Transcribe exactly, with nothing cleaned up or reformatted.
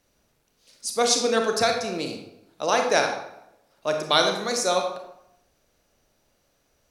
Especially when they're protecting me. I like that. I like to buy them for myself.